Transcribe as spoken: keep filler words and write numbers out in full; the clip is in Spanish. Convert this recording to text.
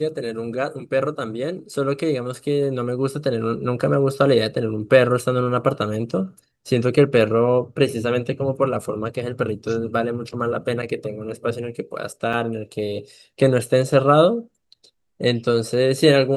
a tener un gato, un perro también, solo que digamos que no me gusta tener un- nunca me ha gustado la idea de tener un perro estando en un apartamento. Siento que el perro, precisamente como por la forma que es el perrito, es- vale mucho más la pena que tenga un espacio en el que pueda estar, en el que, que no esté encerrado. Entonces, si en algún